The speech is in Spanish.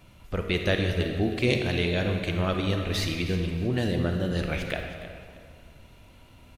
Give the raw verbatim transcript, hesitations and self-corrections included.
Propietarios del buque alegaron que no habían recibido ninguna demanda de rescate.